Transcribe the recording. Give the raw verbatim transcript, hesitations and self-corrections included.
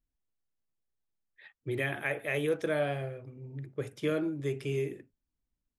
Mira, hay, hay otra mm, cuestión de que